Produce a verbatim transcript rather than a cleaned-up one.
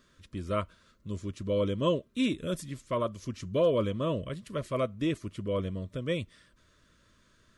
de pisar no futebol alemão. E, antes de falar do futebol alemão, a gente vai falar de futebol alemão também.